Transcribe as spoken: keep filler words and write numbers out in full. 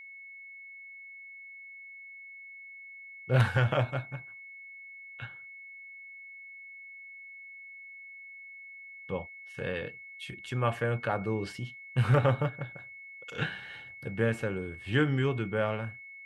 Bon, c'est, tu, tu m'as fait un cadeau aussi. Eh bien, c'est le vieux mur de Berlin.